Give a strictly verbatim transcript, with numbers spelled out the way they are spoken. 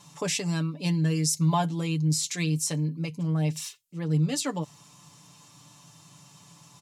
pushing them in these mud-laden streets and making life really miserable.